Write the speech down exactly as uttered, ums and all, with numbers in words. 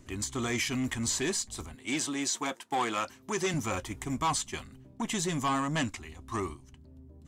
Installation consists of an easily swept boiler with inverted combustion, which is environmentally approved.